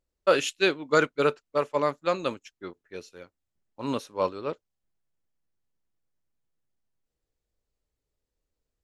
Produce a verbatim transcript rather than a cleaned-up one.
Ha işte bu garip yaratıklar falan filan da mı çıkıyor piyasaya? Onu nasıl bağlıyorlar?